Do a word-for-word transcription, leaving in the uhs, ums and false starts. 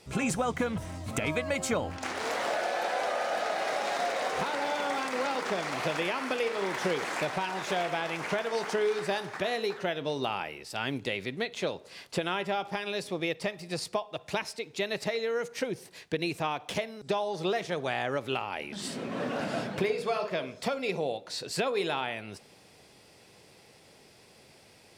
Please welcome David Mitchell. Welcome to The Unbelievable Truth, the panel show about incredible truths and barely credible lies. I'm David Mitchell. Tonight our panellists will be attempting to spot the plastic genitalia of truth beneath our Ken doll's leisure wear of lies. Please welcome Tony Hawks, Zoe Lyons,